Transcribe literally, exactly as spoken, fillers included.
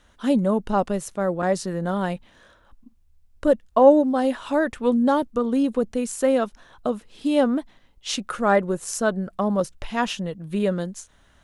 I know Papa is far wiser than I, but oh, my heart will not believe what they say of, of him," she cried with sudden, almost passionate vehemence.